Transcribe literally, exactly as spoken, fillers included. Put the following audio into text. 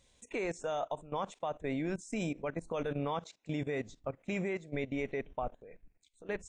In this case uh, of notch pathway, you will see what is called a notch cleavage or cleavage mediated pathway. So let's